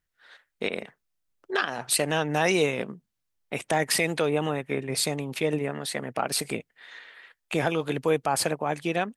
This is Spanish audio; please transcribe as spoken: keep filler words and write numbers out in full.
Eh, Nada, o sea, na- nadie está exento, digamos, de que le sean infiel, digamos, o sea, me parece que, que es algo que le puede pasar a cualquiera.